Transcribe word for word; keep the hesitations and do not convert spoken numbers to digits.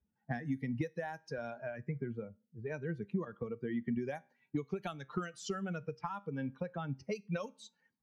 Uh, you can get that. Uh, I think there's a yeah, there's a Q R code up there. You can do that. You'll click on the current sermon at the top and then click on Take Notes.